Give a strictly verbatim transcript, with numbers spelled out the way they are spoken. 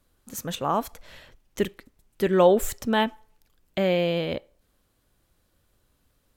dass man schläft, durch, durchläuft man äh,